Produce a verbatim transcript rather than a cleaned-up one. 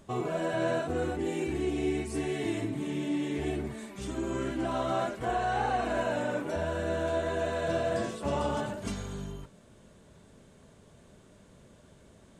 Whoever believes in him should not perish, but